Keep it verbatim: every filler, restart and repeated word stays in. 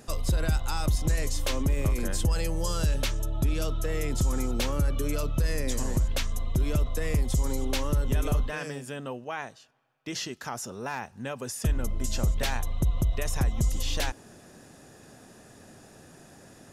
To the ops next for me. Okay. twenty-one, do your thing. twenty-one, do your thing. twenty-one. Do your thing. twenty-one. Yellow your diamonds thing. In the watch. This shit costs a lot. Never send a bitch or die. That's how you get shot.